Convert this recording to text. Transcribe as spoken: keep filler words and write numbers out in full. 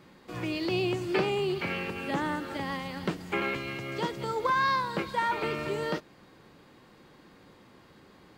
Believe me, sometimes just the ones I wish you.